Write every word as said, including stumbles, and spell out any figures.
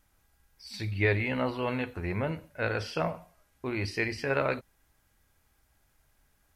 Seg gar yinaẓuren iqdimen ar ass-a ur yesris ara agaraw.